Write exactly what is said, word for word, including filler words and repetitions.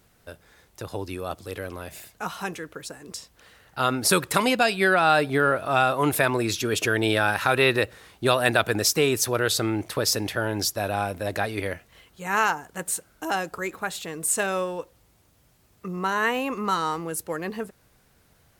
uh, to hold you up later in life. A hundred percent. Um, so tell me about your uh, your uh, own family's Jewish journey. Uh, how did y'all end up in the States? What are some twists and turns that uh, that got you here? Yeah, that's a great question. So my mom was born in Havana.